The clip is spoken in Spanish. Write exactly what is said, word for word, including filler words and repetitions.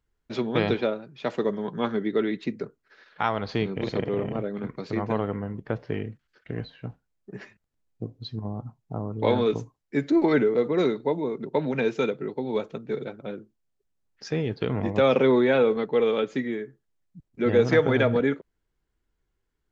En su momento Sí. ya, ya fue cuando más me picó el bichito. Ah, bueno, sí, Me que, puse a programar algunas que me cositas. acuerdo que me invitaste y qué sé yo. Lo pusimos a, a volver un Jugamos, poco. estuvo bueno, me acuerdo que jugamos, jugamos una de sola, pero jugamos bastante horas. al- Sí, Y estuvimos. estaba re bugueado, me acuerdo, así que Y lo que algunas hacíamos era veces. morir